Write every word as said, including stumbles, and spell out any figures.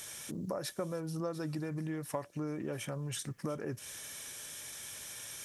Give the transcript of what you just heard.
Başka mevzular da girebiliyor. Farklı yaşanmışlıklar et